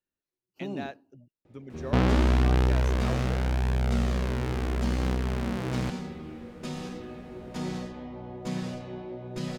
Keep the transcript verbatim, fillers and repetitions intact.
and hmm. that the majority of podcasts out there.